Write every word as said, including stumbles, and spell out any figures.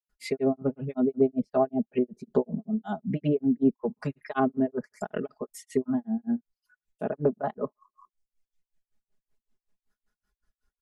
Sì, guarda che uno dei dei miei sogni è aprire tipo un B and B con più camere per fare la colazione, sarebbe bello.